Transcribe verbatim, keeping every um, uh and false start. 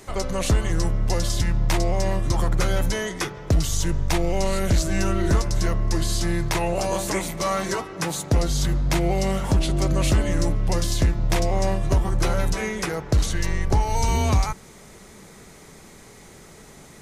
Отношений упаси бог, но когда я в ней, я пусибой. Из нее лед, я Посейдон. Она сразу дает, но спасибо. Хочет отношений упаси бог, но когда я в ней, я Посейдон.